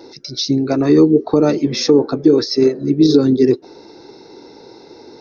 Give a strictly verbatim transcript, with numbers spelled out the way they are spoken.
Mfite inshingano yo gukora ibishoboka byose ntibizongere kubaho.